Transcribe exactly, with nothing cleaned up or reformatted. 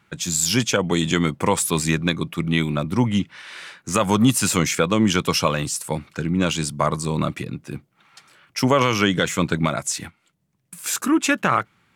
z życia, bo jedziemy prosto z jednego turnieju na drugi. Zawodnicy są świadomi, że to szaleństwo. Terminarz jest bardzo napięty. Czy uważasz, że Iga Świątek ma rację? W skrócie tak.